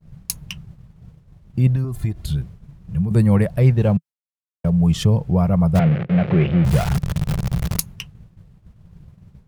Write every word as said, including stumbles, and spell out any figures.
Idul Fitr ni muthenya uria aithira mwisho wa Ramadhan na kwihinga.